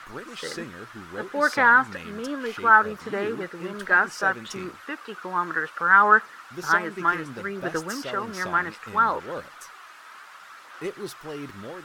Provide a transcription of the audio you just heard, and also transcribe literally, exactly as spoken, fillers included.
British singer who wrote the forecast, mainly cloudy today with wind gusts up to fifty kilometers per hour. The high is minus three with a wind chill near minus twelve. It was played more